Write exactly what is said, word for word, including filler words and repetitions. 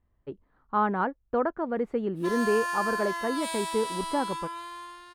ஆனால் தொடக்க வரிசையில் இருந்தே அவர்களை கையசைத்து உற்சாகப்படுத்தினார்.